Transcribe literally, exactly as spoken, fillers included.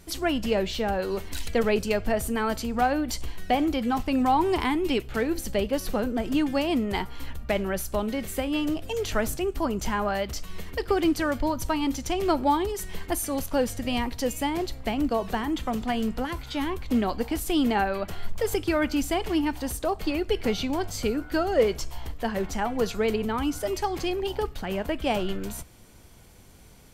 Radio show. The radio personality wrote, "Ben did nothing wrong and it proves Vegas won't let you win." Ben responded saying, "Interesting point, Howard." According to reports by Entertainment Wise, a source close to the actor said Ben got banned from playing blackjack, not the casino. The security said, "We have to stop you because you are too good." The hotel was really nice and told him he could play other games.